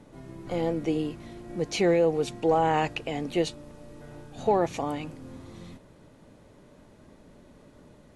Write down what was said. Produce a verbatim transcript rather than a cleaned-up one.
And the material was black and just horrifying.